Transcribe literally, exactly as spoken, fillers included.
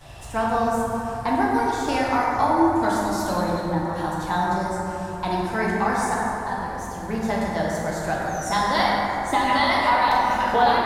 struggles, and we're going to share our own personal stories of mental health challenges and encourage ourselves and others to reach out to those who are struggling. Sound good? Sound good? All right. Well,